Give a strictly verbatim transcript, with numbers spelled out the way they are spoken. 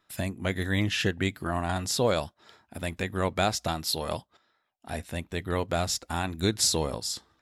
I think microgreens should be grown on soil. I think they grow best on soil. I think they grow best on good soils.